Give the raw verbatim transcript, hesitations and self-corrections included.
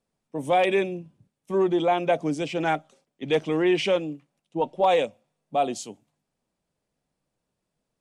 providing through the Land Acquisition Act a declaration to acquire Balisu.